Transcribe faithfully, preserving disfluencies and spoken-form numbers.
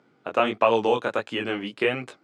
A tam mi padol do oka taký jeden víkend,